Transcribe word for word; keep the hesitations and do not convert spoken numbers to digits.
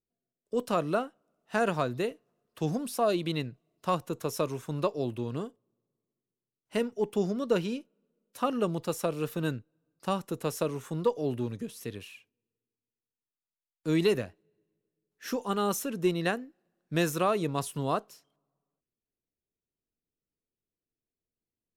O tarla herhalde tohum sahibinin tahtı tasarrufunda olduğunu, hem o tohumu dahi tarla mutasarrıfının tahtı tasarrufunda olduğunu gösterir. Öyle de şu anasır denilen mezra-i masnuat,